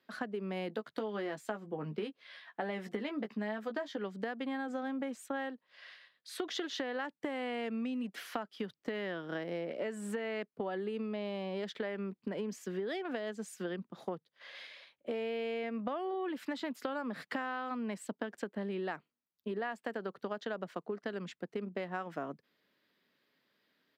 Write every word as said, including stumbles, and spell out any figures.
יחד עם דוקטור אסף ברונדי, על ההבדלים בתנאי העבודה של עובדי הבניין הזרים בישראל. סוג של שאלת מי נדפק יותר, איזה פועלים יש להם תנאים סבירים ואיזה סבירים פחות. בואו לפני שנצלול למחקר נספר קצת על הילה. הילה עשתה את הדוקטורט שלה בפקולטה למשפטים בהרווארד.